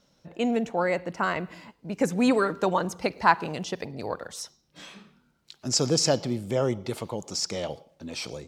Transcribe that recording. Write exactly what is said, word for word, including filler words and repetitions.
inventory at the time because we were the ones pick, packing, and shipping the orders. And so this had to be very difficult to scale initially.